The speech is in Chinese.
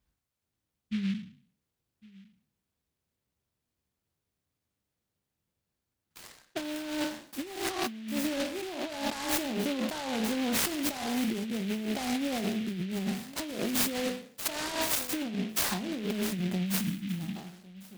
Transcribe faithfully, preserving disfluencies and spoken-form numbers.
嗯。嗯。呃，因为其实因为我发现，就到了之后，现在一点点这个单页里面，它有一些加进残留的什么东西，你能够申诉？